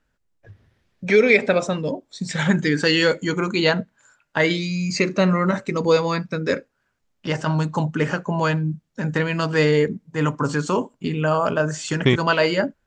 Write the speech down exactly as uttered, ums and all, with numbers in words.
Yo creo que ya está pasando, sinceramente. O sea, yo, yo creo que ya hay ciertas neuronas que no podemos entender, que ya están muy complejas como en, en términos de, de los procesos y la- las decisiones que Sí, toma la I A.